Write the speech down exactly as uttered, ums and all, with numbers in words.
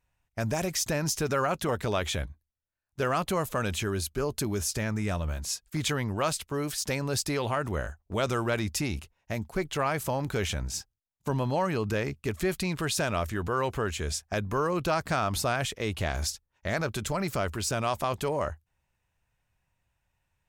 And that extends to their outdoor collection. Their outdoor furniture is built to withstand the elements, featuring rust-proof stainless steel hardware, weather-ready teak, and quick-dry foam cushions. For Memorial Day, get fifteen percent off your Burrow purchase at burrow.com slash ACAST and up to twenty-five percent off outdoor.